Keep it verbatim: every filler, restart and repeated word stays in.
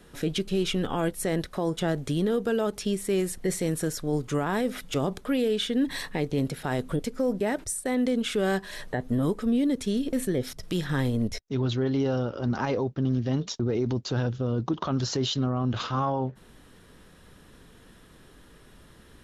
of Education, Arts and Culture, Dino Belotti, says the census will drive job creation, identify critical gaps, and ensure that no community is left behind. It was really a, an eye-opening event. We were able to have a good conversation around how